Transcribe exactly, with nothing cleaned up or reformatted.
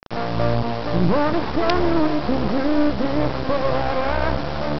I wanna tell you we can do this forever.